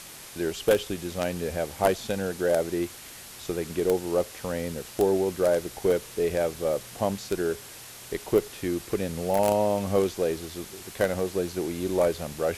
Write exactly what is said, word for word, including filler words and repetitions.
They're especially designed to have high center of gravity so they can get over rough terrain. They're four-wheel drive equipped. They have uh, pumps that are equipped to put in long hose lays. This is the kind of hose lays that we utilize on brush